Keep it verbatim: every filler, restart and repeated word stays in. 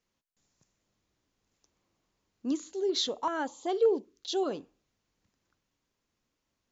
не слышу а салют джой